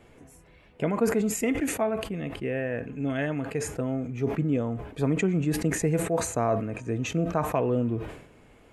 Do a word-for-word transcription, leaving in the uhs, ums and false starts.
Que é uma coisa que a gente sempre fala aqui, né? Que é, não é uma questão de opinião. Principalmente hoje em dia isso tem que ser reforçado, né? Quer dizer, a gente não tá falando